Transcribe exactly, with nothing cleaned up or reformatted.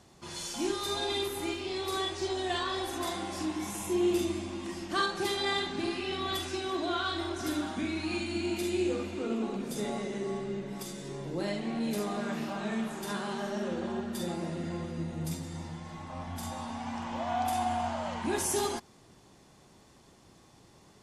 You're so